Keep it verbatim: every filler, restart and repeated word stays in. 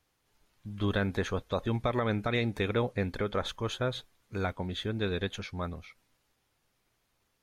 Durante su actuación parlamentaria integró, entre otras cosas, la Comisión de Derechos Humanos.